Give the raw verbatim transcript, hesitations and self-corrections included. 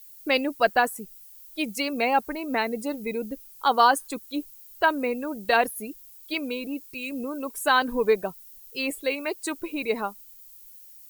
ਮੈਨੂੰ ਪਤਾ ਸੀ ਕੀ ਜੇ ਮੈਂ ਆਪਣੇ ਮੈਨੇਜਰ ਵਿਰੁੱਧ ਆਵਾਜ਼ ਚੁੱਕੀ ਤਾਂ ਮੈਨੂੰ ਡਰ ਸੀ ਕੀ ਮੇਰੀ ਟੀਮ ਨੂੰ ਨੁਕਸਾਨ ਹੋਵੇਗਾ, ਇਸ ਲਈ ਮੈਂ ਚੁੱਪ ਹੀ ਰਿਹਾ।